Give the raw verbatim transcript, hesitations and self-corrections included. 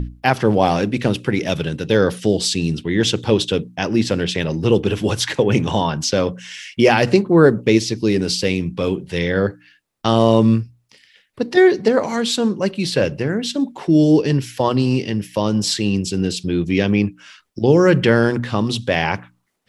after a while, it becomes pretty evident that there are full scenes where you're supposed to at least understand a little bit of what's going on. So yeah, I think we're basically in the same boat there. Um, but there, there are some, like you said, there are some cool and funny and fun scenes in this movie. I mean, Laura Dern comes back